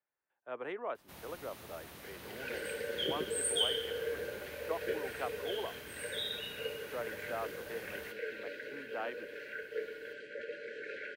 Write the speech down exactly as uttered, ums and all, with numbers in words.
Uh, but he writes in the Telegraph today, compared to all that, one step away from Doc World Cup caller. Australian stars prepare to meet Matthew Davis.